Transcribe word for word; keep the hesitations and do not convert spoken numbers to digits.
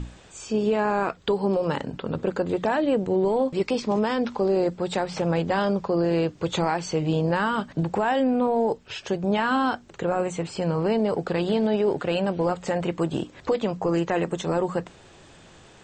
того моменту. Наприклад, в Італії було в якийсь момент, коли почався Майдан, коли почалася війна, буквально щодня відкривалися всі новини Україною, Україна була в центрі подій. Потім, коли Італія почала рухати